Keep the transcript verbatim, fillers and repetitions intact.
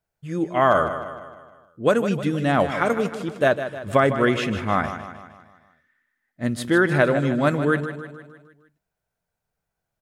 You are. What do we do now? How do we keep that vibration high? And Spirit had only one word.